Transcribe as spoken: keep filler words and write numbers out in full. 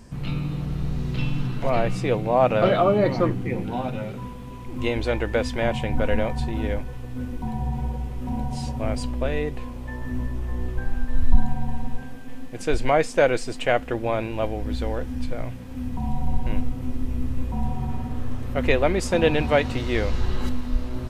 Well, I see a lot of, oh, yeah, so I see a lot of games under best matching, but I don't see you. It's last played. It says my status is chapter one level resort, so. Hmm. Okay, let me send an invite to you.